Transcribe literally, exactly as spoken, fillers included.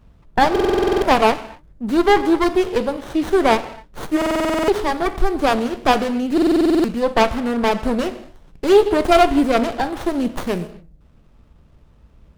তারা যুবক যুবতী এবং শিশুরা সমর্থন জানিয়ে তাদের নিজের ভিডিও পাঠানোর মাধ্যমে এই প্রচারাভিযানে অংশ নিচ্ছেন।